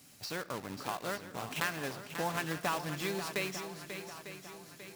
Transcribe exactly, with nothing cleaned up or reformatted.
Sir Erwin Kotler, while Canada's four hundred thousand Jews face